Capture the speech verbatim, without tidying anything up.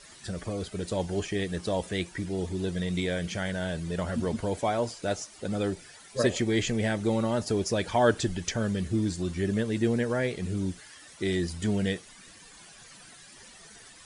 in a post, but it's all bullshit and it's all fake people who live in India and China and they don't have real profiles. That's another right. situation we have going on. So it's like hard to determine who's legitimately doing it right and who is doing it